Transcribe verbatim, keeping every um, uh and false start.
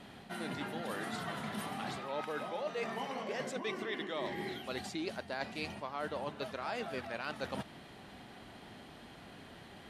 Lindsey Forge. As Robert Bolick gets a big three to go. Maliksi attacking Fajardo on the drive. And Miranda